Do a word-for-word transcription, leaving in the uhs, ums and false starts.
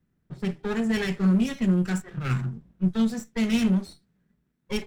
sectores de la economía que nunca cerraron. Entonces tenemos eh,